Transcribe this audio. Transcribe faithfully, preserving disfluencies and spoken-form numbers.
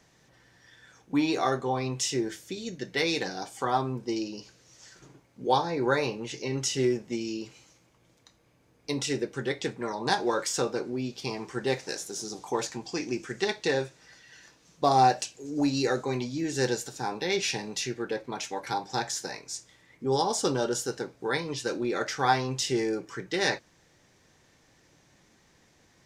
we are going to feed the data from the Y range into the into the predictive neural network so that we can predict this. This is of course completely predictive, but we are going to use it as the foundation to predict much more complex things. You will also notice that the range that we are trying to predict